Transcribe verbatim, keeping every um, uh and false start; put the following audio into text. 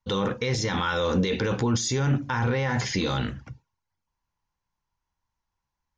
El motor es llamado de propulsión a reacción.